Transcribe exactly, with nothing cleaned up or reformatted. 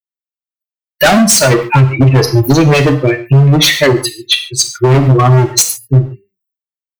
Downside of it has been designated by English Heritage as a Grade one listed building.